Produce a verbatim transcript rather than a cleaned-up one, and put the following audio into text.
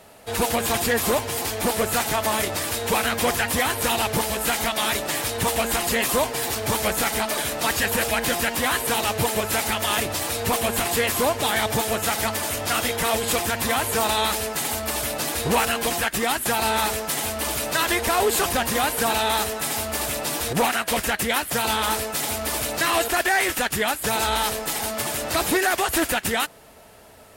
Punguza mchezo, punguza kamari. Wanakota kianzala, punguza kamari. Punguza mchezo, punguza kamari. Macheze bajota kianzala, punguza kamari. Punguza mchezo, baya punguza kamari. Na mikausho katianzala. Wanakota kianzala. Na mikausho katianzala. Wanakota kianzala. Na osadei katianzala. Kapile bosi katianzala.